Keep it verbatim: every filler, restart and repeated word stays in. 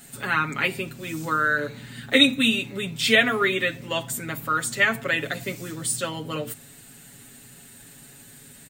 Um, I think we were, I think we, we generated looks in the first half, but I, I think we were still a little